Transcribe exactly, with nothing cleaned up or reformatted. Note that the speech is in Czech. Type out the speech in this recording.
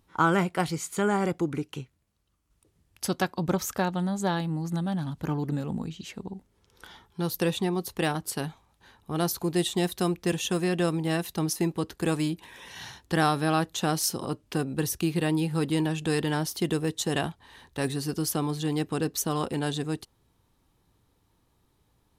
a lékaři z celé republiky. Co tak obrovská vlna zájmu znamenala pro Ludmilu Mojžíšovou? No strašně moc práce. Ona skutečně v tom Tyršově domě, v tom svým podkroví, trávila čas od brzkých ranních hodin až do jedenácti do večera, takže se to samozřejmě podepsalo i na životě.